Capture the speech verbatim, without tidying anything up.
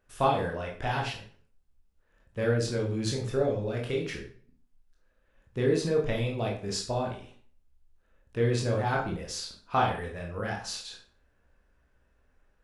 fire like passion. There is no losing throw like hatred. There is no pain like this body. There is no happiness higher than rest.